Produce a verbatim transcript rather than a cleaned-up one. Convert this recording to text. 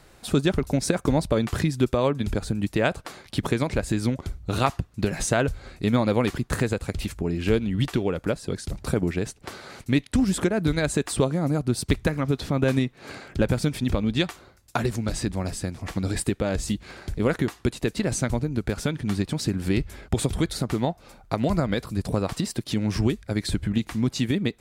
Il faut se dire que le concert commence par une prise de parole d'une personne du théâtre qui présente la saison rap de la salle et met en avant les prix très attractifs pour les jeunes, huit euros la place, c'est vrai que c'est un très beau geste. Mais tout jusque-là donnait à cette soirée un air de spectacle un peu de fin d'année. La personne finit par nous dire « Allez vous masser devant la scène, franchement ne restez pas assis ». Et voilà que petit à petit la cinquantaine de personnes que nous étions s'est levée pour se retrouver tout simplement à moins d'un mètre des trois artistes qui ont joué avec ce public motivé mais